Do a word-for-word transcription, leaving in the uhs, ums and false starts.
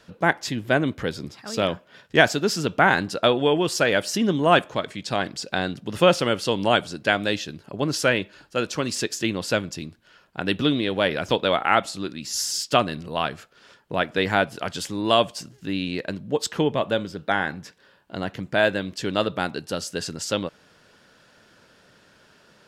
Back to Venom Prison. Hell so, yeah. yeah, so this is a band. Uh, well, we'll say I've seen them live quite a few times. And well, the first time I ever saw them live was at Damnation. I want to say it was either twenty sixteen or seventeen. And they blew me away. I thought they were absolutely stunning live. Like they had, I just loved the, and what's cool about them as a band, and I compare them to another band that does this in a similar